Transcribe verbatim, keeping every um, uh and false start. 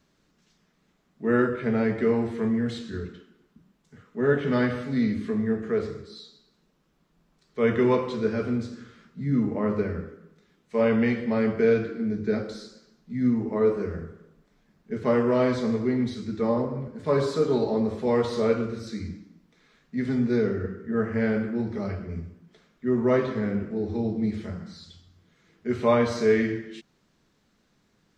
Where can I go from your Spirit? Where can I flee from your presence? If I go up to the heavens, you are there. If I make my bed in the depths, you are there. If I rise on the wings of the dawn, if I settle on the far side of the sea, even there your hand will guide me, your right hand will hold me fast. If I say,